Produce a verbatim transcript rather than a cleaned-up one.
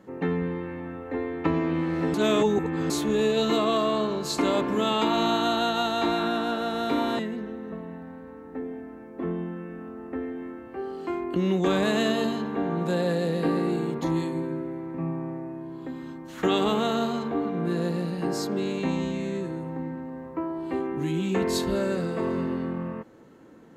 So we'll all stop crying, and when they do, promise me you return.